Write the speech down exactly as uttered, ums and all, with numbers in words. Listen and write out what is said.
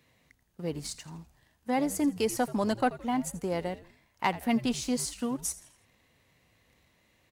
very strong. Whereas in case of monocot plants, there are adventitious roots